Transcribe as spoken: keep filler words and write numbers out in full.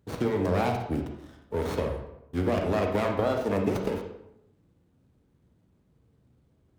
assuming the last week or so. You got a lot of ground balls and I missed it.